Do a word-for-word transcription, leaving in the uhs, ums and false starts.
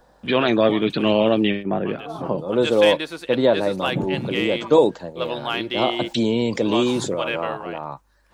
ပြောနိုင်သွားပြီလို့ကျွန်တော်တော့မြင်ပါတယ်ဗျဟုတ်လို့ဆိုတော့တတိယ line မှာကလေးကတော့ခံရတယ်ဒါအပြင်ကလေးဆိုတော့ဟာ